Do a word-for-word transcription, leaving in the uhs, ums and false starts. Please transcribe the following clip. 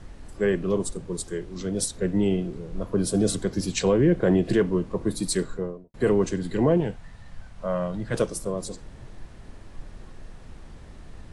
в Корее белорусско-польской уже несколько дней находится несколько тысяч человек. Они требуют пропустить их в первую очередь в Германию, не хотят оставаться